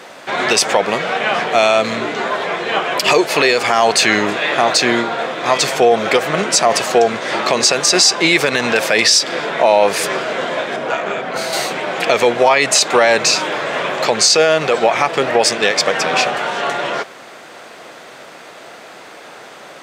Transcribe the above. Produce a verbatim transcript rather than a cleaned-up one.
this problem, um, hopefully of how to how to how to form governments, how to form consensus, even in the face of uh, of a widespread concern that what happened wasn't the expectation.